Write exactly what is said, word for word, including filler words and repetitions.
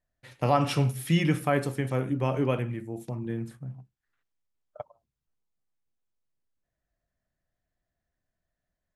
Da waren schon viele Fights auf jeden Fall über, über dem Niveau von den zwei.